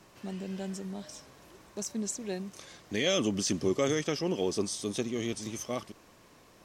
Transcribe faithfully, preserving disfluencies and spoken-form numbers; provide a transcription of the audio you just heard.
man denn dann so macht. Was findest du denn? Naja, so ein bisschen Polka höre ich da schon raus, sonst, sonst hätte ich euch jetzt nicht gefragt.